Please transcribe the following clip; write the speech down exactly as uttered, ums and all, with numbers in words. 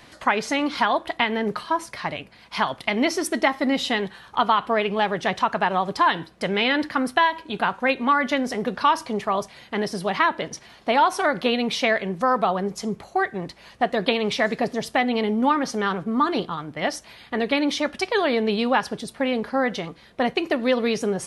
Pricing helped, and then cost cutting helped. And this is the definition of operating leverage. I talk about it all the time. Demand comes back, you got great margins and good cost controls, and this is what happens. They also are gaining share in Vrbo, and it's important that they're gaining share because they're spending an enormous amount of money on this, and they're gaining share particularly in the U S, which is pretty encouraging. But I think the real reason this